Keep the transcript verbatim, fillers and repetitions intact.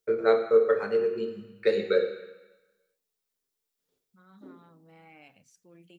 कल आप पढ़ाने लगी हैं कहीं पर? हाँ, हाँ, मैं स्कूल टी